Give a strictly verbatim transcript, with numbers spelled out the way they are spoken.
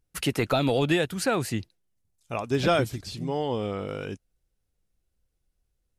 qui était quand même rodé à tout ça aussi. Alors déjà, effectivement, euh,